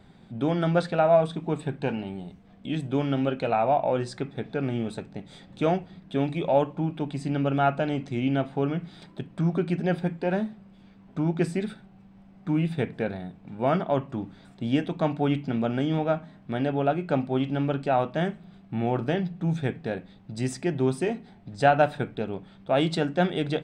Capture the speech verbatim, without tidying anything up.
दो नंबर्स के अलावा उसके कोई फैक्टर नहीं है, इस दो नंबर के अलावा और इसके फैक्टर नहीं हो सकते। क्यों? क्योंकि और टू तो किसी नंबर में आता नहीं, थ्री ना फोर में। तो टू के कितने फैक्टर हैं? टू के सिर्फ टू ही फैक्टर हैं, वन और टू। तो ये तो कंपोजिट नंबर नहीं होगा। मैंने बोला कि कंपोजिट नंबर क्या होते हैं? मोर देन टू फैक्टर, जिसके दो से ज़्यादा फैक्टर हो। तो आइए चलते हैं हम एक